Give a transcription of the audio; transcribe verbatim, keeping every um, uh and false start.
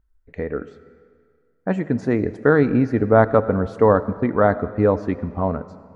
indicators. As you can see, it's very easy to back up and restore a complete rack of P L C components.